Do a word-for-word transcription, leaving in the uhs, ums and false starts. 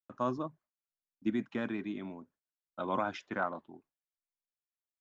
طازة دي بتجري ريقي موت، فبروح اشتري على طول.